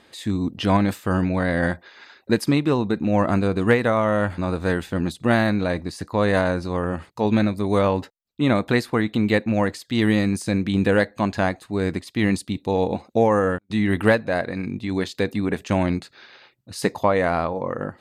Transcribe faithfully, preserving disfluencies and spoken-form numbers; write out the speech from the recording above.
to join a firm where that's maybe a little bit more under the radar, not a very famous brand like the Sequoias or Goldman of the world. You know, a place where you can get more experience and be in direct contact with experienced people? Or do you regret that and do you wish that you would have joined Sequoia or